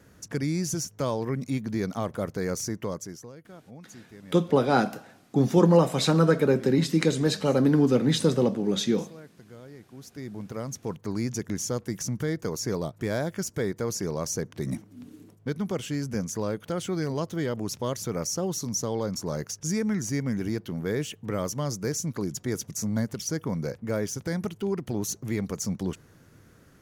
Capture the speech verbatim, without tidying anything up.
Crisis, tālruņa ikdiena ārkārtējās situācijas laikā un citiem... Tot plegat conforma la façana de característiques més clarament modernistes de la població. Kustība un transporta līdzekļu satiksme Peitavas ielā, pie ēkas Peitavas ielā septiņi. Bet nu par šīs dienas laiku tā šodien Latvijā būs pārsvarā sauss un saulains laiks. Ziemeļ, ziemeļ, rietum vējš brāzmās desmit līdz piecpadsmit metru sekundē. Gaisa temperatūra plus vienpadsmit plus.